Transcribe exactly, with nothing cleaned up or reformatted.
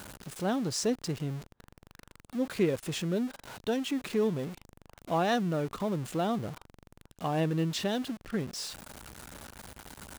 The flounder said to him, "Look here, fisherman, don't you kill me. I am no common flounder. I am an enchanted prince."